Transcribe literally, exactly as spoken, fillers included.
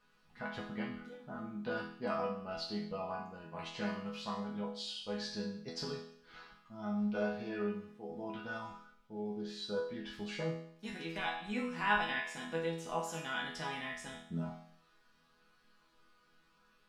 catch up again. And uh, yeah, I'm uh, Steve Bell, I'm the Vice Chairman of Silent Yachts based in Italy, and uh, here in Fort Lauderdale for this uh, beautiful show. Yeah, but you've got, you have an accent, but it's also not an Italian accent. No.